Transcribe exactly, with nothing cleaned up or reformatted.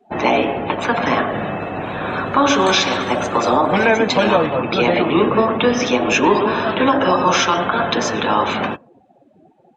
Lei s'afferme. Bonjour, chers exposants et visiteurs. Bienvenue au deuxième jour de la Euroshop à Düsseldorf.